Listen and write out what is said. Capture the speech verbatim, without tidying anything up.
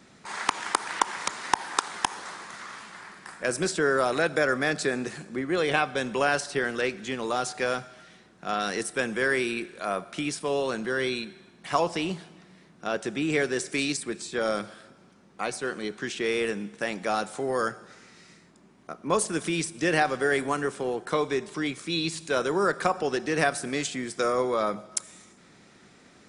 As Mister Ledbetter mentioned, we really have been blessed here in Lake Junaluska. Uh, it's been very uh, peaceful and very healthy uh, to be here this feast, which uh, I certainly appreciate and thank God for. Uh, most of the feasts did have a very wonderful COVID-free feast. Uh, there were a couple that did have some issues, though. Uh,